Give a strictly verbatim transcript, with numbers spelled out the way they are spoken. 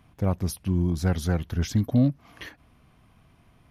Trata-se do zero zero três cinco um.